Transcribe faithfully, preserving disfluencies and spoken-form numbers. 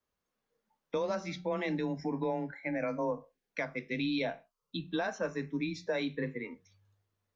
Todas disponen de un furgón generador, cafetería y plazas de turista y preferente.